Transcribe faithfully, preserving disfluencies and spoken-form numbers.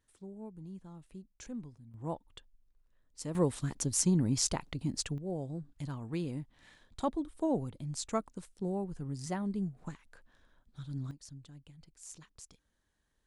The floor beneath our feet trembled and rocked. Several flats of scenery stacked against a wall at our rear toppled forward and struck the floor with a resounding whack, not unlike some gigantic slapstick.